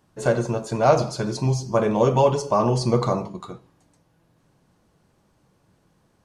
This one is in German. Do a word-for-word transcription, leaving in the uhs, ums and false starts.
In der Zeit des Nationalsozialismus war der Neubau des Bahnhofs Möckernbrücke.